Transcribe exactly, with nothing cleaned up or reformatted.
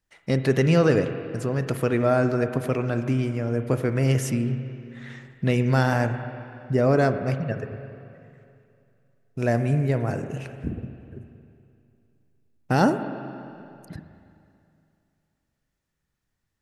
Entretenido de ver. En su momento fue Rivaldo, después fue Ronaldinho, después fue Messi, Neymar, y ahora, imagínate, Lamine Yamal. ¿Ah?